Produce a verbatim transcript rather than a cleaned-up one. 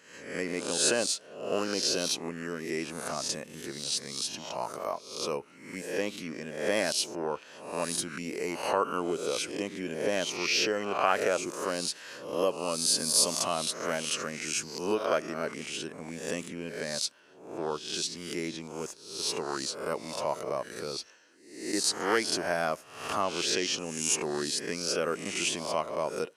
It makes no sense. Only makes sense when you're engaging with content and giving us things to talk about. So we thank you in advance for wanting to be a partner with us. We thank you in advance for sharing the podcast with friends, loved ones, and sometimes random strangers who look like they might be interested. And we thank you in advance for just engaging with the stories that we talk about, because it's great to have conversational news stories, things that are interesting to talk about that